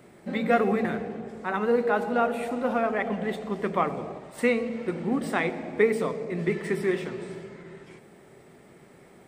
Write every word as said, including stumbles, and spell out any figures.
Bigger winner, আর আমাদের ওই কাজগুলো আরও সুন্দরভাবে আমরা অ্যাকমপ্লিশ করতে পারবো। Saying the good side pace of in big situations.